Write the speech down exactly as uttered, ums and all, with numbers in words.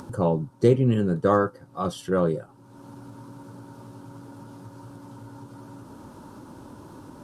called Dating in the Dark, Australia.